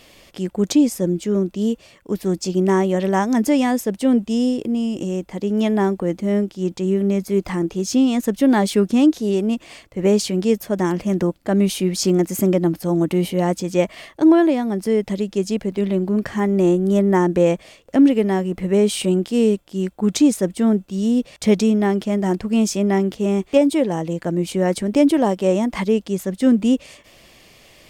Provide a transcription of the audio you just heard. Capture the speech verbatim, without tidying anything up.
ki kuti samjung di uzu jigna yorla nganzo ya sabjung di ni tharingen na gwe thön ki jiyung ne zu thang the chin sabjung na shu khen ki ni bebe shungi chodang len do kam shu sing ngi seng nam zong de shu ya jeje ngwe le yang nganzo thari ge ji phedu lengun khan ne nyen na be america na gi bebe shungi ki kuti sabjung di thadi nang khen dan thugen shin nang khen dian ju la le kam shu ya chung dian ju la ge yang thari ki sabjung di